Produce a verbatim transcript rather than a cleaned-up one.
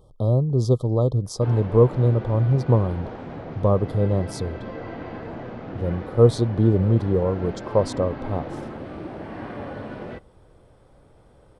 and as if a light had suddenly broken in upon his mind, Barbicane answered, "Then cursed be the meteor which crossed our path."